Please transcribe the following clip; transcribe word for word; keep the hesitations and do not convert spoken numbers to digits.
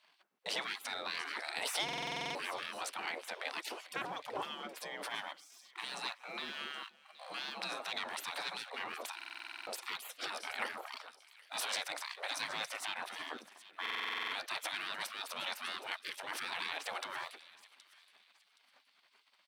he walked in there, and he was going to be like, I want the mom to you forever. And I was like, no, mom doesn't think I'm her son, because I'm not my mom's husband and her. That's what she thinks of, because I raised her son for her. I took on all the responsibilities of my father died, she went to work.